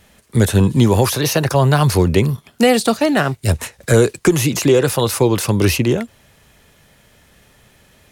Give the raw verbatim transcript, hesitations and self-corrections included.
met hun nieuwe hoofdstad. Is er eigenlijk al een naam voor het ding? Nee, er is nog geen naam. Ja. Uh, kunnen ze iets leren van het voorbeeld van Brasilia?